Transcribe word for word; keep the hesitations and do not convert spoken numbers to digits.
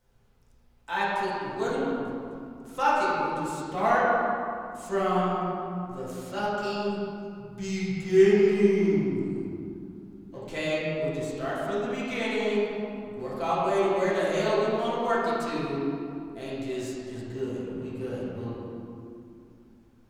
I could, what, fuck it, we'll just start from the fucking beginning. Okay, we'll just start from the beginning, work our way to where the hell we want to work it to, and just, just good, we good. We'll,